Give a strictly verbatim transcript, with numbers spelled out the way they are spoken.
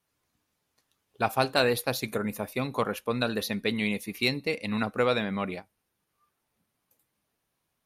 La falta de esta sincronización corresponde al desempeño ineficiente en una prueba de memoria.